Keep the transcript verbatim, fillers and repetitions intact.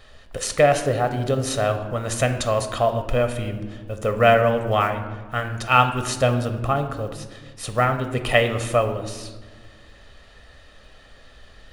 But scarcely had he done so when the centaurs caught the perfume of the rare old wine, and, armed with stones and pine clubs, surrounded the cave of Pholus.